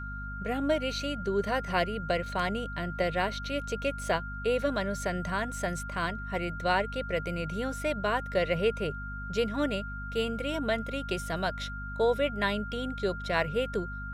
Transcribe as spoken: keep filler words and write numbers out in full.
ब्रह्मऋषि दूधाधारी बर्फानी अंतर्राष्ट्रीय चिकित्सा एवं अनुसंधान संस्थान हरिद्वार के प्रतिनिधियों से बात कर रहे थे, जिन्होंने केंद्रीय मंत्री के समक्ष कोविड नाइनटीन के उपचार हेतु